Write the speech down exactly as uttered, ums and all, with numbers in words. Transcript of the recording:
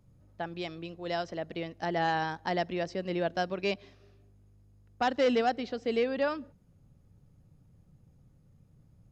también vinculados a la, a la, a la privación de libertad, porque parte del debate yo celebro